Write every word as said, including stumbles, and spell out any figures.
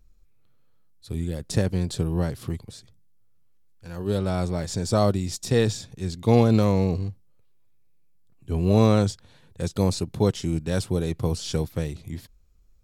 So you got to tap into the right frequency. And I realized, like, since all these tests is going on, the ones that's going to support you, that's where they supposed to show faith. You